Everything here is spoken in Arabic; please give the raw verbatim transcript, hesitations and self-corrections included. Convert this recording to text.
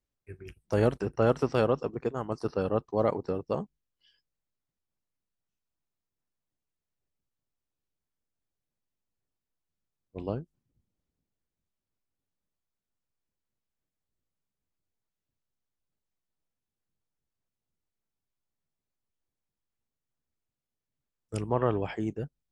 جميل. طيرت طيرت طيارات قبل كده؟ عملت طيارات ورق وطيرتها؟ والله. أنا المرة الوحيدة